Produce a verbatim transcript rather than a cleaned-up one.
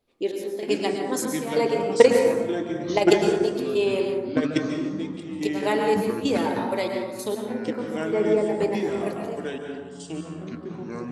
Y resulta que es la misma sociedad la que te expresa, la que tiene que, que pagarle su vida. Ahora yo solo que consideraría la pena de muerte.